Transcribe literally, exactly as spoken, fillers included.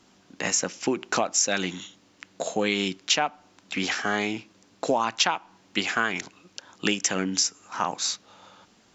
there's a food court selling Kway Chap behind Kway Chap behind Leighton's house.